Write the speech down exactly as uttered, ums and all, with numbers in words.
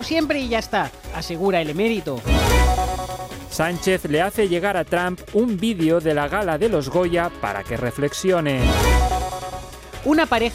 siempre y ya está, asegura el emérito. Sánchez le hace llegar a Trump un vídeo de la gala de los Goya para que reflexione. Una pareja